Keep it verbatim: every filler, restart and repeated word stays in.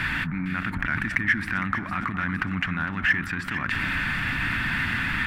na takú praktickejšiu stránku, ako dajme tomu čo najlepšie cestovať.